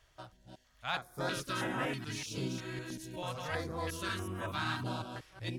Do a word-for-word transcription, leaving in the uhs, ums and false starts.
At first I made the shoes for the trade horse and revival. In